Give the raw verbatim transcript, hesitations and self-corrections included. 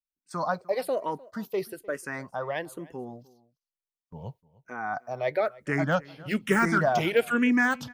So I, I guess I'll, I'll preface this by saying I ran some polls. Cool. Uh, and I got data. You gathered data. data for me, Matt?